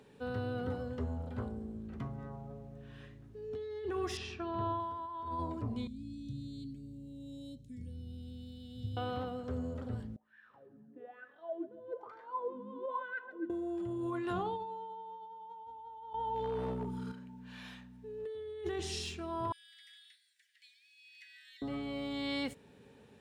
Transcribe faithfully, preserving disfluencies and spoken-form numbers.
Ni nos chants, ni nos pleurs, ni les chants.